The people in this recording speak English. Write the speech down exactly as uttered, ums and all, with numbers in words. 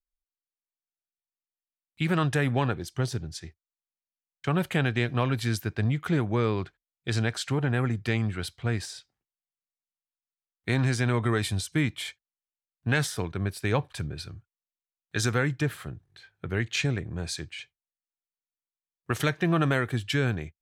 Even on day one of his presidency, John F. Kennedy acknowledges that the nuclear world is an extraordinarily dangerous place. In his inauguration speech, nestled amidst the optimism, is a very different, a very chilling message. Reflecting on America's journey